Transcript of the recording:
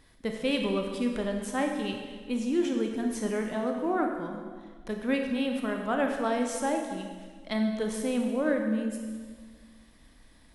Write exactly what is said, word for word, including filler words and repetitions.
The fable of Cupid and Psyche is usually considered allegorical. The Greek name for a butterfly is Psyche, and the same word means